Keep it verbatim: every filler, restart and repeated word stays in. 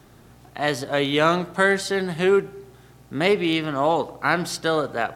as a young person who, maybe even old, I'm still at that